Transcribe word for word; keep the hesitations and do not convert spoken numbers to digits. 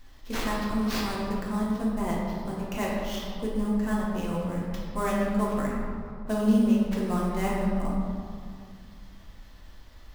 He found him lying reclined on bed, on a couch, with no canopy over it, or any covering, only meat to lie down upon.